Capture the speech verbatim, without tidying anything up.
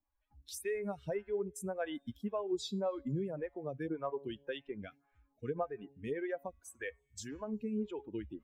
規制が廃業につながり行き場を失う犬や猫が出るなどといった意見がこれまでにメールやファックスでじゅうまんけん以上届いていま